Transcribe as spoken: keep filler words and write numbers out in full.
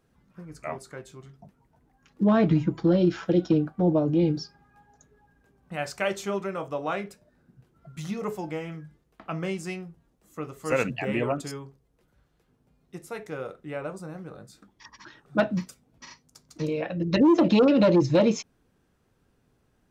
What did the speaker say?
I think it's called no. Sky Children. Why do you play freaking mobile games? Yeah, Sky Children of the Light. Beautiful game. Amazing for the first day ambulance? or two. It's like a... Yeah, that was an ambulance. But... Yeah, there is a game that is very...